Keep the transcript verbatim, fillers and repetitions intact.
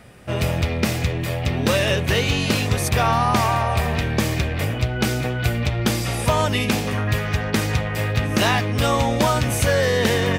Where they were scarred. Funny that no one said